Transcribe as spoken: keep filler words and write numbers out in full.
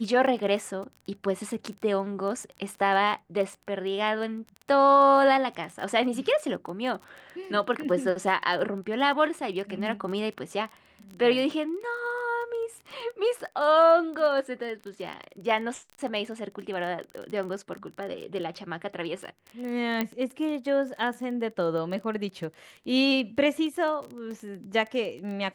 Y yo regreso y pues ese kit de hongos estaba desperdigado en toda la casa. O sea, ni siquiera se lo comió, ¿no? Porque pues, o sea, rompió la bolsa y vio que no era comida y pues ya. Pero yo dije, no, mis, mis hongos. Entonces pues ya, ya no se me hizo ser cultivadora de hongos por culpa de, de la chamaca traviesa. Es que ellos hacen de todo, mejor dicho. Y preciso, ya que me